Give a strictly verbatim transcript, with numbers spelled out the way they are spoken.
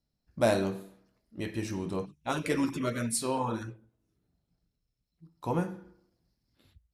Bello, mi è piaciuto. Anche l'ultima canzone. Come?